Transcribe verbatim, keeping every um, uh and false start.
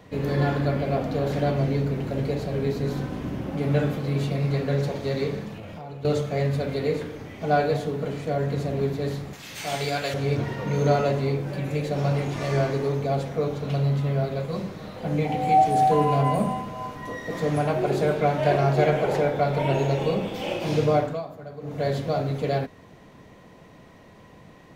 ఇరవై నాలుగు గంటల అత్యవసర మరియు critical care services, general physician, general surgery, ortho spine surgeries, అలాగే super speciality services, cardiology, neurology, కిడ్నీకి సంబంధించిన వ్యాధులు, గ్యాస్ట్రోకి సంబంధించిన వ్యాధులకు అన్నింటికీ చూస్తూ ఉన్నాము. సో మన పరిసర ప్రాంతాల ఆచార పరిసర ప్రాంత ప్రజలకు అందుబాటులో అఫోర్డబుల్ ప్రైస్లో అందించడానికి